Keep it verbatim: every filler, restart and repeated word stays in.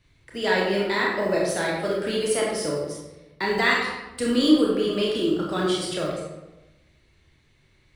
The ideal app or website for the previous episodes. And that, to me, would be making a conscious choice.